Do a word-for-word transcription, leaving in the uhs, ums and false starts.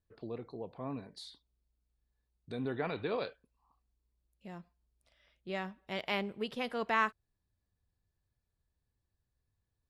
political opponents, then they're going to do it. Yeah. Yeah. And, and we can't go back